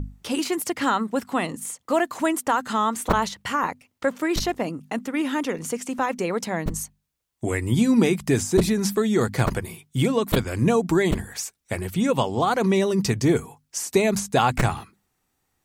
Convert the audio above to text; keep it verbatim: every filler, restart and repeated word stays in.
Occasions to come with Quince. Go to quince.com slash pack for free shipping and three sixty-five day returns. When you make decisions for your company, you look for the no-brainers. And if you have a lot of mailing to do, Stamps dot com